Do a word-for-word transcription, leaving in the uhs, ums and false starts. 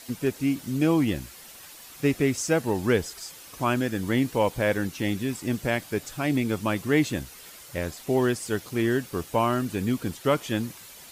fifty million. They face several risks. Climate and rainfall pattern changes impact the timing of migration. As forests are cleared for farms and new construction,